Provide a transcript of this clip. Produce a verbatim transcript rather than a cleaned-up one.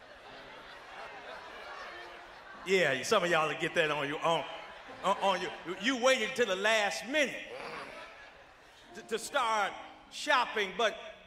Yeah, some of y'all will get that on your on, on, on your. You waited till the last minute to, to start shopping, but